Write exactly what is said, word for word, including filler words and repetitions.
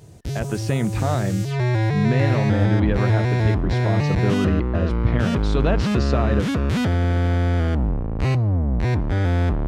At the same time, man, oh man, do we ever have to take responsibility as parents. So that's the side of